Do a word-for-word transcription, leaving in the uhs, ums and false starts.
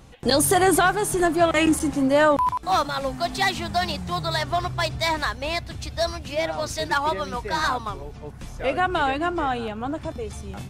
Não se resolve assim na violência, entendeu? Ô, maluco, eu te ajudando em tudo, levando pra internamento, te dando dinheiro, não, você ainda rouba meu carro, maluco. Pega a mão, pega a mão aí, a mão na cabeça aí.